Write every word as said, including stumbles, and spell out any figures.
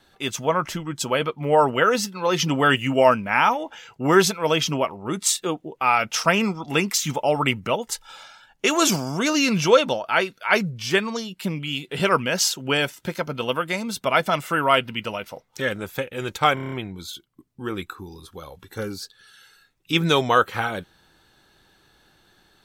it's one or two roots away, but more, where is it in relation to where you are now? Where is it in relation to what routes, uh, train links you've already built? It was really enjoyable. I, I generally can be hit or miss with pick up and deliver games, but I found Free Ride to be delightful. Yeah, and the fa- and the timing was really cool as well, because even though Mark had